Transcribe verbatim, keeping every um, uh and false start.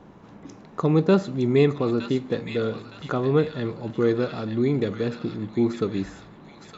commuters remain positive that the government and operators are doing their best to improve service